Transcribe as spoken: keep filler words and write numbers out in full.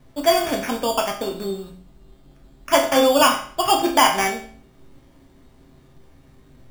มันก็ยังเห็นทำตัวปกติดีใครจะไปรู้ล่ะว่าเขาคิดแบบนั้น